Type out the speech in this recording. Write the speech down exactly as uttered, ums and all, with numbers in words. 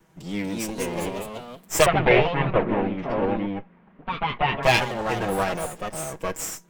use a second baseman, but we'll use Cody back in the lineup. That's that's